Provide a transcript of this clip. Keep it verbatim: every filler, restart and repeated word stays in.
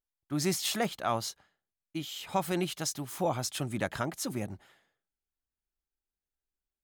Du siehst schlecht aus. Ich hoffe nicht, dass du vorhast, schon wieder krank zu werden.«